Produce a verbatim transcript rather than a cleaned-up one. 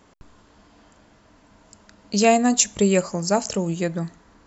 я иначе приехал завтра уеду